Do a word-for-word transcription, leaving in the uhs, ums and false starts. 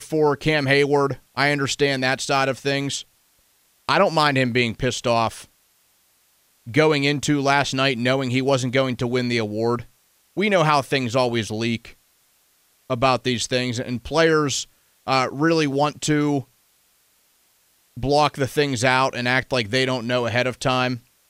for Cam Hayward. I understand that side of things. I don't mind him being pissed off going into last night knowing he wasn't going to win the award. We know how things always leak about these things, and players uh, really want to block the things out and act like they don't know ahead of time.